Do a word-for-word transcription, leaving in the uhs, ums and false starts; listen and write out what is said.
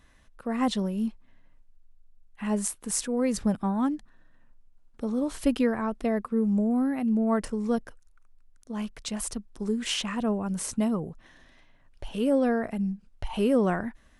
Gradually, as the stories went on, the little figure out there grew more and more to look like just a blue shadow on the snow, paler and paler,